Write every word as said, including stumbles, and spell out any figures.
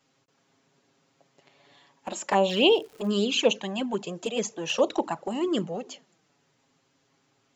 Расскажи мне еще что-нибудь, интересную шутку какую-нибудь.